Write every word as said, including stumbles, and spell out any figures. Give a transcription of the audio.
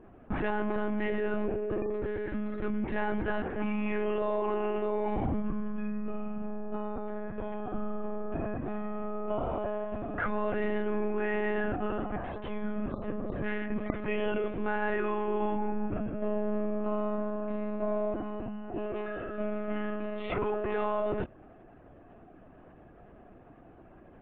Sometimes I middle, sometimes I feel all alone, caught in a web of excuses and fear of my own. Show me all the